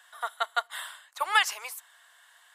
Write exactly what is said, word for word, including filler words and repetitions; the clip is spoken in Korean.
정말 재밌어.